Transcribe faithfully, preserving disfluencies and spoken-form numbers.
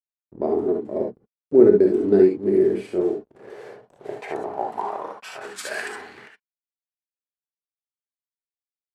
Uh, would have been a nightmare, so I turned the whole model upside down.